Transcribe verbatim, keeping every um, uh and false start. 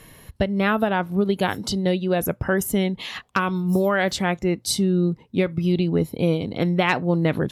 But now that I've really gotten to know you as a person, I'm more attracted to your beauty within, and that will never